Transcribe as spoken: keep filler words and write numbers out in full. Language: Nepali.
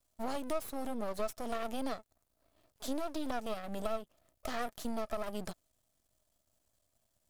वैध सोरुम हो जस्तो लागेन। किन डिलरले हामीलाई कार किन्नका लागि